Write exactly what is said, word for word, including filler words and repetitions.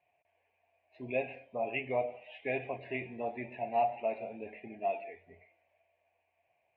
Zuletzt war Rigot stellvertretender Dezernatsleiter in der Kriminaltechnik.